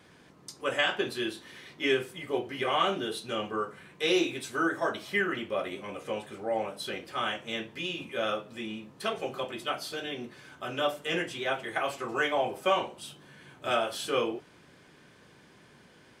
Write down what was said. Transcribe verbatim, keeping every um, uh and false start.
What happens is, if you go beyond this number, A, it's very hard to hear anybody on the phones because we're all on at the same time, and B, uh, the telephone company's not sending enough energy out to your house to ring all the phones. Uh, so